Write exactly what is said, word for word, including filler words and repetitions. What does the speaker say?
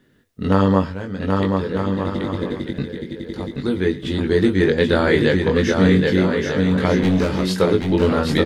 Namahrem erkeklerin tatlı ve cilveli bir eda ile konuşmayın ki kalbinde hastalık bulunan bir